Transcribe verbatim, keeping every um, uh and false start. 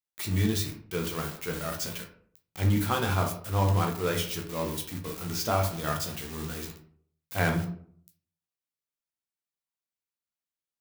community built around the Arts Centre. And you kind of have an automatic relationship with all those people, and the staff in the Arts Centre were amazing. Um,